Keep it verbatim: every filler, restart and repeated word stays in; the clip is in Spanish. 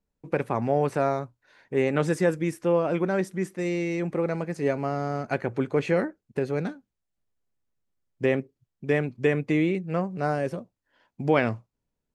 súper famosa. Eh, no sé si has visto, ¿alguna vez viste un programa que se llama Acapulco Shore? ¿Te suena? De, M- de, M- de M T V, ¿no? Nada de eso. Bueno.